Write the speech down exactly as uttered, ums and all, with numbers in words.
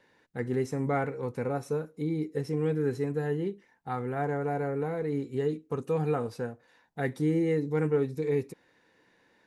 Aquí le dicen bar o terraza y es simplemente te sientas allí a hablar, hablar, hablar y, y hay por todos lados. O sea, aquí, eh, por ejemplo, yo estoy-